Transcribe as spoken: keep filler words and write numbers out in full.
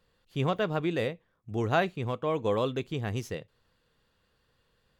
সিহঁতে ভাবিলে বুঢ়াই সিহঁতৰ গৰল দেখি হাঁহিছে